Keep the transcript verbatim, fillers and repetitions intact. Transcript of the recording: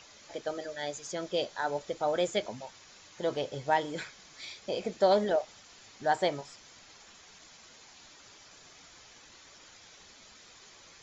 que tomen una decisión que a vos te favorece, como creo que es válido, que todos lo, lo hacemos.